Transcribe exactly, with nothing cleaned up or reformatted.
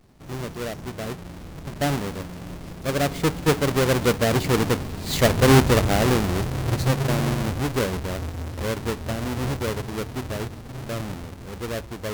होती है आपकी बाइक बंद हो जाती है। अगर आप शिफ्ट के ऊपर भी अगर जब बारिश हो रही तो शटर ही चढ़ा लेंगे, उसमें पानी नहीं जाएगा, और जब पानी नहीं जाएगा तो आपकी बाइक बंद है। और जब आपकी बाइक